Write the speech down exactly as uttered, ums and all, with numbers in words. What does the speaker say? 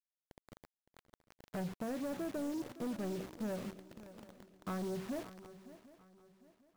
A third rubber band and bring it through. On your hips,